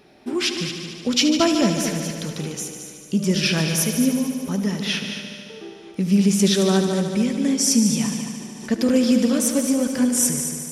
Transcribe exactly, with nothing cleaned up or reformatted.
Девушки очень боялись ходить в тот лес и держались от него подальше. В Виллисе жила одна бедная семья, которая едва сводила концы